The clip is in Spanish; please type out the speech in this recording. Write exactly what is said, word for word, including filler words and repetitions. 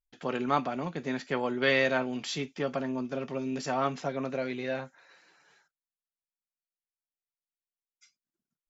por el mapa, ¿no? Que tienes que volver a algún sitio para encontrar por dónde se avanza con otra habilidad.